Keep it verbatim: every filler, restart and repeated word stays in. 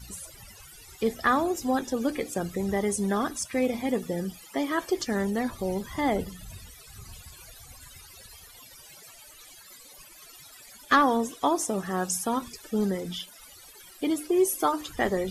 If owls want to look at something that is not straight ahead of them, they have to turn their whole head. Owls also have soft plumage. It is these soft feathers